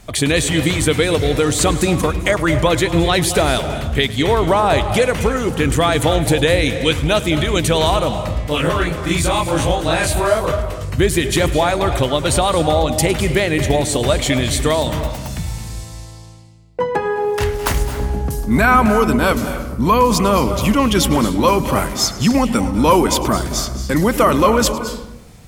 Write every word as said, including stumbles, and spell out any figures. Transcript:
Trucks and S U Vs available, there's something for every budget and lifestyle. Pick your ride, get approved, and drive home today with nothing due until autumn. But hurry, these offers won't last forever. Visit Jeff Weiler Columbus Auto Mall and take advantage while selection is strong. Now more than ever, Lowe's knows you don't just want a low price, you want the lowest price. And with our lowest